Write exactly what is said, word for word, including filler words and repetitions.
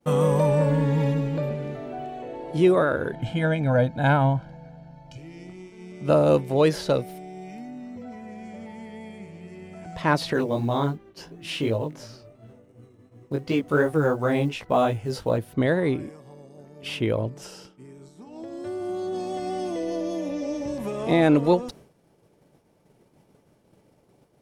You are hearing right now the voice of Pastor Lamont Shields, with Deep River arranged by his wife Mary Shields. And we'll